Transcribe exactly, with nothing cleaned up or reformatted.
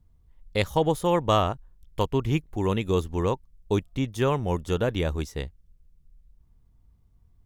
এশ বছৰ বা ততোধিক পুৰণি গছবোৰক ঐতিহ্যৰ মৰ্যাদা দিয়া হৈছে।